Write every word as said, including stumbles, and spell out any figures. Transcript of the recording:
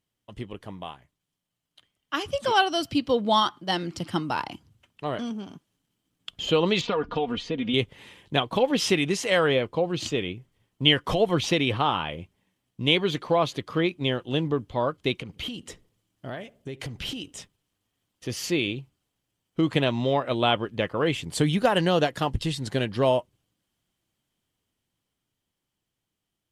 want people to come by. I think so, a lot of those people want them to come by. All right. Mm-hmm. So let me just start with Culver City. You, now, Culver City, this area of Culver City, near Culver City High, neighbors across the creek near Lindbergh Park, they compete. All right? They compete to see who can have more elaborate decorations. So you got to know that competition is going to draw